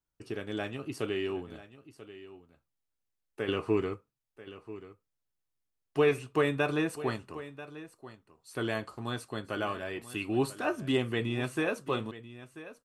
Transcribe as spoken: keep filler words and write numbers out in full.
cualquiera en el año y solo he ido una. Te lo juro, te lo juro. Pues pueden darle descuento. Se le dan como descuento a la hora de ir. Si gustas, bienvenida seas, podemos